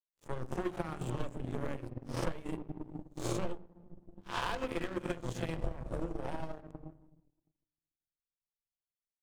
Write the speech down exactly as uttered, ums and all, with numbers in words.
for three times as much when you get ready to trade it. So I look at everything from the standpoint overall.